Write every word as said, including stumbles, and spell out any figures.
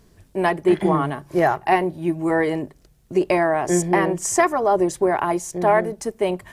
Night of the Iguana, yeah. and you were in The Heiress, mm-hmm. and several others where I started mm-hmm. to think,